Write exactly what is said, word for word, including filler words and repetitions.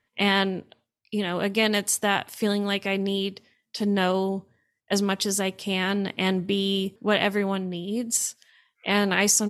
And, you know, again, it's that feeling like I need to know as much as I can and be what everyone needs. And I sometimes